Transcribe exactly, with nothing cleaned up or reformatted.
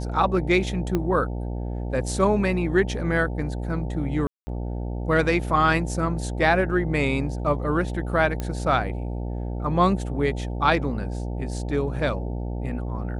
its obligation to work that so many rich Americans come to Europe, where they find some scattered remains of aristocratic society, amongst which idleness is still held in honor.